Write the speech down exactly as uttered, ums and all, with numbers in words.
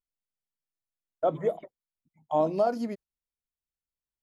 Ya bir anlar gibi